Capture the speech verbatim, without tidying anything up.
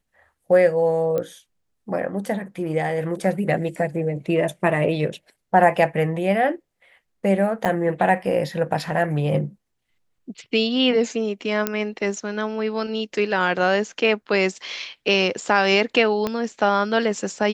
juegos, bueno, muchas actividades, muchas dinámicas divertidas para ellos, para que aprendieran, pero también para que se lo pasaran bien. Sí, definitivamente suena muy bonito y la verdad es que pues eh, saber que uno está dándoles esa